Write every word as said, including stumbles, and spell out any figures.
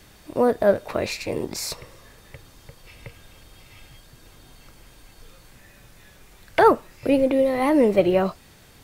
What other questions? Oh, what are you gonna do in an admin video?